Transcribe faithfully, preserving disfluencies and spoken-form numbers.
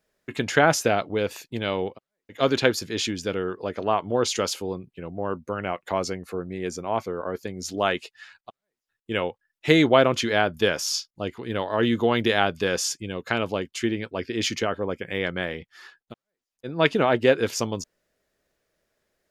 we contrast that with, you know, like other types of issues that are like a lot more stressful and, you know, more burnout causing for me as an author are things like, you know, hey, why don't you add this? Like, you know, are you going to add this? You know, kind of like treating it like the issue tracker, like an A M A. And like, you know, I get if someone's,